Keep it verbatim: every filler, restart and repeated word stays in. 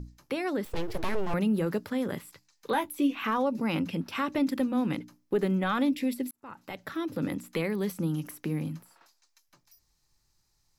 They're listening to their morning yoga playlist. Let's see how a brand can tap into the moment with a non-intrusive spot that complements their listening experience.